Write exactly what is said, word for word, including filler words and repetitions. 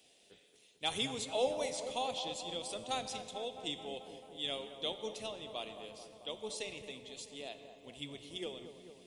Now, he was always cautious. You know, sometimes he told people, you know, don't go tell anybody this. Don't go say anything just yet when he would heal and